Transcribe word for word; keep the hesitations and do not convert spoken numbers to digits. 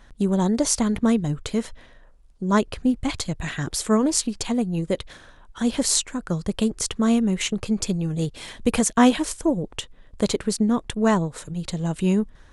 You will understand my motive, like me better perhaps for honestly telling you that I have struggled against my emotion continually, because I have thought that it was not well for me to love you.